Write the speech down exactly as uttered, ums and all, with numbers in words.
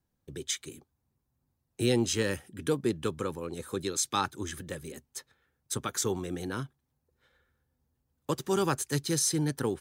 bičky. Jenže kdo by dobrovolně chodil spát už v devět? Co pak jsou mimina? Odporovat tetě si netroufám.